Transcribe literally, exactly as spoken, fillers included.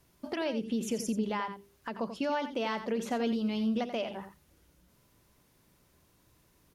Otro edificio similar acogió al Teatro Isabelino en Inglaterra.